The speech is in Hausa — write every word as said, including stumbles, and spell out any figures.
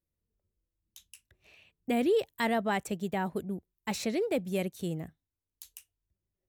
Ɗari a raba ta gida huɗu, ashirin da biyar kenan.